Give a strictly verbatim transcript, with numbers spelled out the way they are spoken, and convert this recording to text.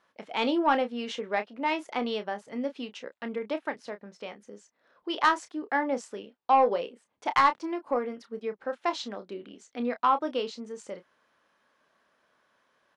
If any one of you should recognize any of us in the future under different circumstances, we ask you earnestly, always, to act in accordance with your professional duties and your obligations as citizens.